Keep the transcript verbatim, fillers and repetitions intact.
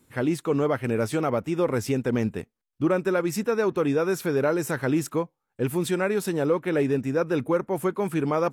Jalisco Nueva Generación abatido recientemente. Durante la visita de autoridades federales a Jalisco, el funcionario señaló que la identidad del cuerpo fue confirmada